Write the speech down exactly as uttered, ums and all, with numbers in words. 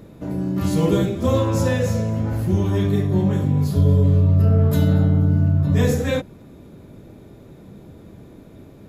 Solo entonces fue que comenzó este